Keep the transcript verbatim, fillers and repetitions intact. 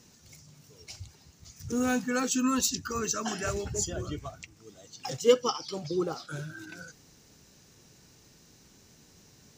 In an kira sunan shi kawai samu dawo ba. Sai a jefa a bola. A jefa a kan bola.